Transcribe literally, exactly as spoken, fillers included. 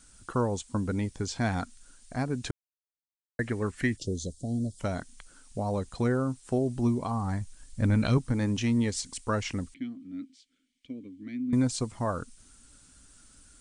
curls from beneath his hat added to regular features a fine effect, while a clear, full blue eye and an open, ingenuous expression of countenance told of manliness of heart.